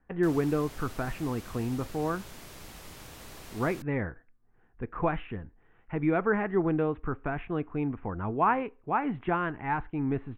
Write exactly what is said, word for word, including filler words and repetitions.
Had your windows professionally cleaned before? Right there. The question. Have you ever had your windows professionally cleaned before? Now, why why is John asking Missus